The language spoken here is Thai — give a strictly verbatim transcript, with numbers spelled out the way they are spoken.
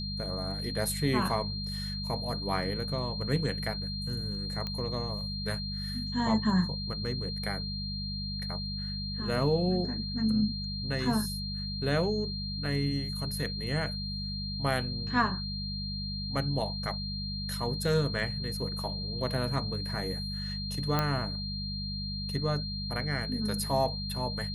แต่ละอินดัสทรีความค่ะความอ่อนไหวแล้วก็มันไม่เหมือนกันนะเออครับก็แล้วก็นะใช่ความค่ะมันไม่เหมือนกันครับค่ะแล้วมันก็มันในค่ะแล้วในคอนเซปต์เนี้ยมันค่ะมันเหมาะกับ culture ไหมในส่วนของวัฒนธรรมเมืองไทยอ่ะคิดว่าคิดว่าพนักงานเนี่ยจะอืม ชอบชอบไหม